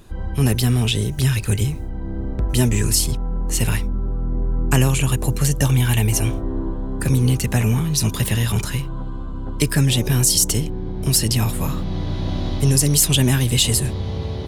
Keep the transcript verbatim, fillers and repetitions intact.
On a bien mangé, bien rigolé, bien bu aussi, c'est vrai. Alors je leur ai proposé de dormir à la maison. Comme ils n'étaient pas loin, ils ont préféré rentrer. Et comme j'ai pas insisté, on s'est dit au revoir. Et nos amis sont jamais arrivés chez eux.